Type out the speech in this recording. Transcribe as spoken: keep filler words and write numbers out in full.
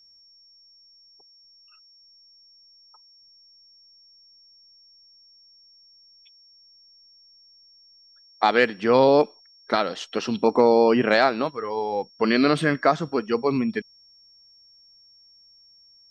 A ver, yo, claro, esto es un poco irreal, ¿no? Pero poniéndonos en el caso, pues yo pues me intento